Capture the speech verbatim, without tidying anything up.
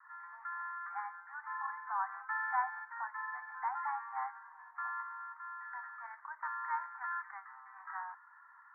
and beautiful modern stylish furniture design ideas के लिए मेरे चैनल को सब्सक्राइब जरूर कर लीजिएगा।